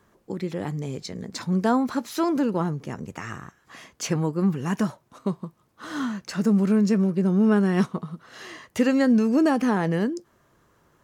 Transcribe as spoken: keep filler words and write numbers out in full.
우리를 안내해주는 정다운 팝송들과 함께합니다. 제목은 몰라도 저도 모르는 제목이 너무 많아요. 들으면 누구나 다 아는